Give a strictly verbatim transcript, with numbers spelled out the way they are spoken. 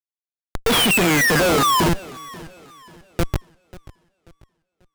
قصة التداول